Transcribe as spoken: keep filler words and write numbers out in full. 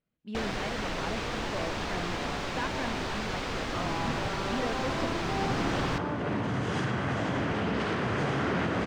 You invited a lot of people from backgrounds unlike your own. You know, just to